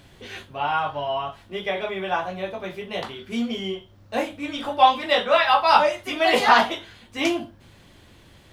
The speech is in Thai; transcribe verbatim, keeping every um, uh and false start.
บ้าบอนี่แกก็มีเวลาทั้งเยอะก็ไปฟิตเนสดิพี่มีเอ้ยพี่มีคูปองฟิตเนสด้วยเอาป่ะจริงไม่ได้ใช้จริง